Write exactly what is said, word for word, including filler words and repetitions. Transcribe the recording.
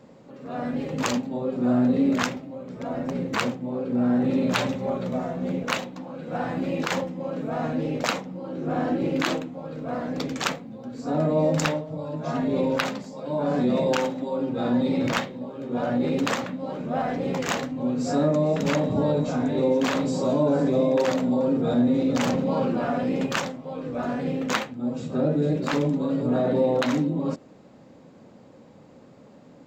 مکتب تو مهربانی